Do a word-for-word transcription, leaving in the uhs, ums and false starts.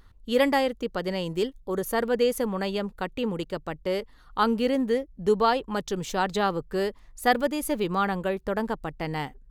இரண்டாயிரத்து பதினைந்தில் ஒரு சர்வதேச முனையம் கட்டி முடிக்கப்பட்டு, அங்கிருந்து துபாய் மற்றும் ஷார்ஜாவுக்கு சர்வதேச விமானங்கள் தொடங்கப்பட்டன.